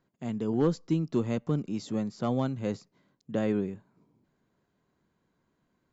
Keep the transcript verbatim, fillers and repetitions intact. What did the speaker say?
and the worst thing to happen is when someone has diarrhoea